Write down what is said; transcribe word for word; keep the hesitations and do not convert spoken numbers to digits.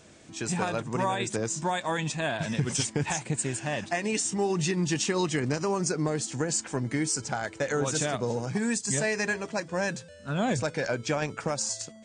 Just he had everybody bright, knows this. bright orange hair, and it would just peck at his head. Any small ginger children, they're the ones at most risk from goose attack. They're irresistible. Who's to yep. say they don't look like bread? I know. It's like a, a giant crust